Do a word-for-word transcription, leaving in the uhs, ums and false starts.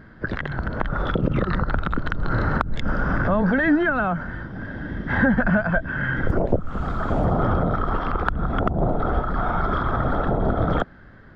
Un plaisir là.